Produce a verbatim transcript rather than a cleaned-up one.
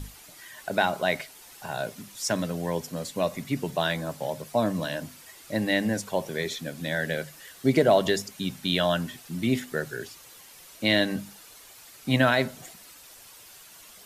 about like uh, some of the world's most wealthy people buying up all the farmland. And then this cultivation of narrative, we could all just eat Beyond Beef burgers. And, you know, I